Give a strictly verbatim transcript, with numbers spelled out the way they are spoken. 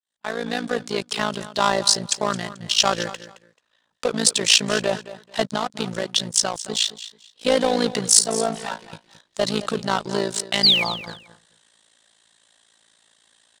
I remembered the account of Dives in torment and shuddered. But Mister Shimerda had not been rich and selfish. He had only been so unhappy that he could not live any longer.